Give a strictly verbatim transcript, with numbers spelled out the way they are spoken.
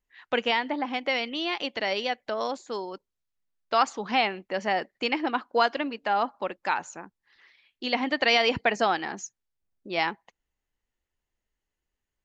Porque antes la gente venía y traía todo su, toda su gente, o sea, tienes nomás cuatro invitados por casa y la gente traía diez personas, ¿ya?